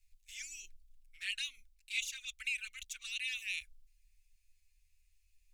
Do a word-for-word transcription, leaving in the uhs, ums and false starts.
You madam, Keshav ਆਪਣੀ rubber ਚਬਾ ਰਿਹਾ ਹੈ।